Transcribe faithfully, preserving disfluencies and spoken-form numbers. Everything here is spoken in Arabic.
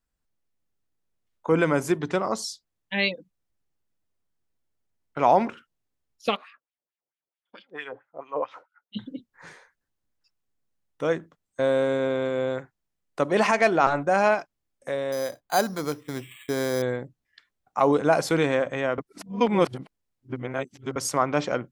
كل ما تزيد بتنقص. ايوه العمر. صح. ايه ده الله. طيب آه... طب ايه الحاجة اللي عندها آه... قلب بس مش آه... او لا سوري، هي هي بس ما عندهاش قلب.